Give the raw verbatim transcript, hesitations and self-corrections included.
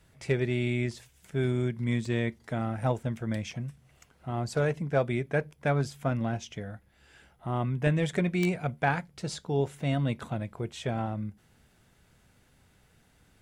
activities, food, music, uh, health information. Uh, so I think that'll be that. That was fun last year. Um, then there's going to be a back-to-school family clinic, which um,